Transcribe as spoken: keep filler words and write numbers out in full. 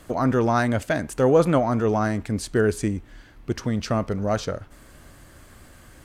underlying offense. There was no underlying conspiracy between Trump and Russia.